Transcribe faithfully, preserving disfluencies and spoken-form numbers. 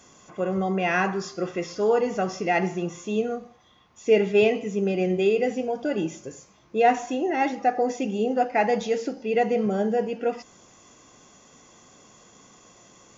Foram nomeados professores, auxiliares de ensino, serventes e merendeiras e motoristas. E assim, né, a gente está conseguindo a cada dia suprir a demanda de professores.